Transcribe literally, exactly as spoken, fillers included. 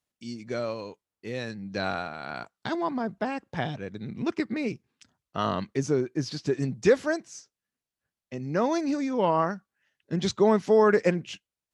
you go and uh, I want my back patted and look at me. Um, is a is just an indifference and knowing who you are and just going forward and